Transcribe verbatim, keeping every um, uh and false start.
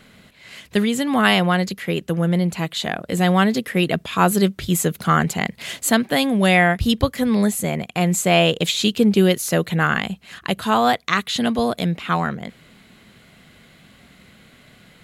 The reason why I wanted to create the Women in Tech Show is I wanted to create a positive piece of content, something where people can listen and say, if she can do it, so can I. I call it actionable empowerment.